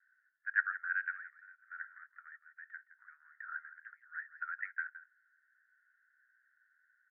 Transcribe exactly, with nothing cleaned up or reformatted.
the different meta devices, the MetaQuest devices, they took quite a long time in between, right? So I think that